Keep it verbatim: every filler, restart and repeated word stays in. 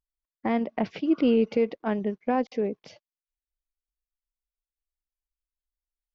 and affiliated undergraduates.